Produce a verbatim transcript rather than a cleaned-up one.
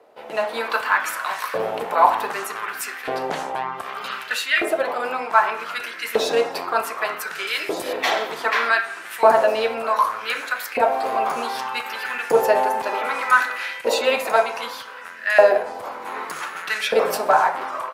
Energie untertags auch gebraucht wird, wenn sie produziert wird. Das Schwierigste bei der Gründung war eigentlich wirklich diesen Schritt konsequent zu gehen. Ich habe immer vorher daneben noch Nebenjobs gehabt und nicht wirklich hundert Prozent das Unternehmen gemacht. Das Schwierigste war wirklich, äh, den Schritt zu wagen.